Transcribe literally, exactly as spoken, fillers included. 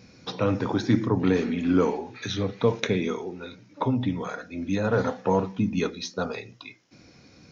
Nonostante questi problemi, Law esortò K O nel continuare ad inviare rapporti di avvistamenti.